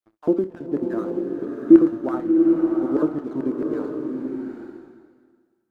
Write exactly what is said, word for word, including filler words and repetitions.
Holding has been done. Here's why the work has been done.